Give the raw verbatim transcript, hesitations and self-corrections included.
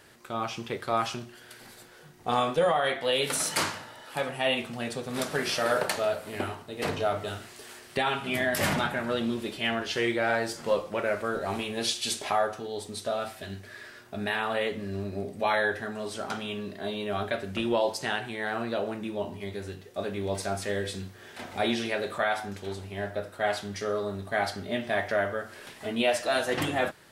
Caution, take caution. Um, they're alright blades. I haven't had any complaints with them. They're pretty sharp, but you know, they get the job done. Down here, I'm not going to really move the camera to show you guys, but whatever. I mean, this is just power tools and stuff, and a mallet and wire terminals. I mean, you know, I've got the DeWalt's down here. I only got one DeWalt in here because the other DeWalt's downstairs, and I usually have the Craftsman tools in here. I've got the Craftsman drill and the Craftsman impact driver. And yes, guys, I do have